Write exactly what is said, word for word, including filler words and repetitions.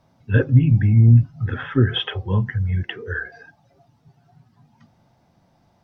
Let me be the first to welcome you to Earth.